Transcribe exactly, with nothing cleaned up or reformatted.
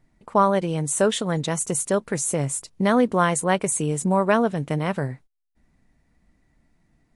Inequality and social injustice still persist. Nellie Bly's legacy is more relevant than ever.